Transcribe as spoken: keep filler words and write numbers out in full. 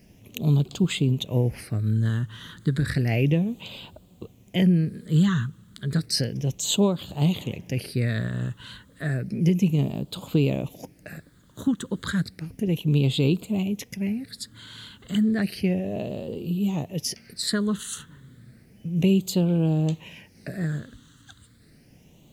onder toeziend oog van uh, de begeleider. En ja, dat, dat zorgt eigenlijk dat je uh, de dingen toch weer uh, goed op gaat pakken. Dat je meer zekerheid krijgt. En dat je uh, ja, het, het zelf beter... Uh, uh,